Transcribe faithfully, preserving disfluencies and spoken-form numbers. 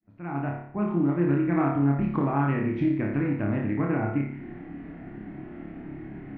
La strada, qualcuno aveva ricavato una piccola area di circa trenta metri quadrati